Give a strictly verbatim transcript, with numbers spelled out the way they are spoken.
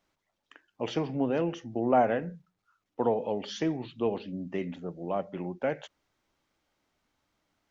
Els seus models volaren, però els seus dos intents de volar pilotats van fallar.